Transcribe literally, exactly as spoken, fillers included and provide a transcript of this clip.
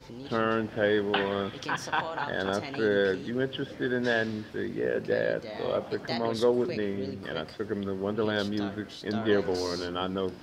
turntable, and, and I said, "You interested in that?" And he said, "Yeah, Dad." So I said, "Come on, go with me." And I took him to Wonderland Music in Dearborn, and I know